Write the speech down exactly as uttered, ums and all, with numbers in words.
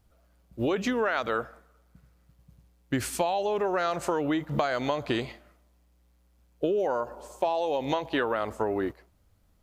Would you rather be followed around for a week by a monkey or follow a monkey around for a week?